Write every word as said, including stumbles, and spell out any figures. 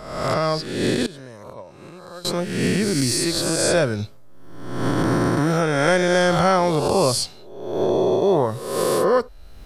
Uh, excuse me. He would be six foot seven. three hundred ninety-nine pounds or plus.